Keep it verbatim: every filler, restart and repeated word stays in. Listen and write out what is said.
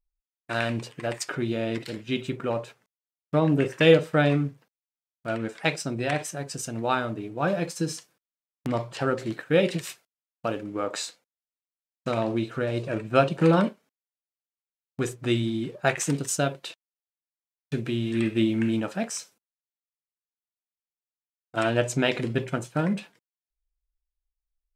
And let's create a ggplot from this data frame where we have x on the x-axis and y on the y-axis. Not terribly creative, but it works. So we create a vertical line with the x-intercept to be the mean of x. Uh, let's make it a bit transparent.